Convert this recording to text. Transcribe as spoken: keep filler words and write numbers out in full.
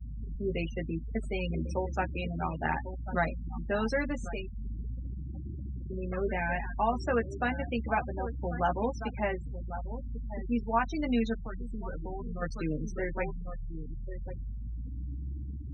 who they should be kissing and soul sucking and all that. Right. Those are the states. We know that. Also, it's fun to think about the multiple levels because if he's watching the news report to see what Voldemort's doing. So there's like